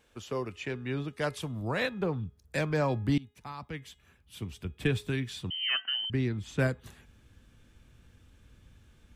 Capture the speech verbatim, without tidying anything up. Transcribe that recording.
Episode of Chin Music got some random M L B topics, some statistics, some being set.